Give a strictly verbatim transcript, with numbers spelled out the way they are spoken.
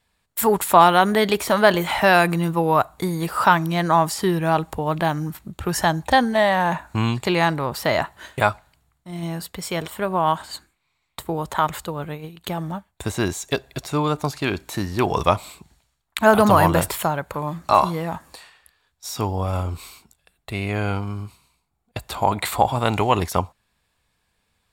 fortfarande liksom väldigt hög nivå i genren av suröl på den procenten eh, mm. skulle jag ändå säga. Ja. Eh, speciellt för att vara två och ett halvt år gammal. Precis. Jag, jag tror att de skrev ut tio år, va? Ja, de, de var ju bäst före på tio, ja. ja. Så det är ju ett tag kvar ändå liksom.